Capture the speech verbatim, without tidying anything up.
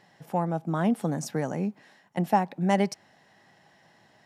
form of mindfulness, really. In fact, meditation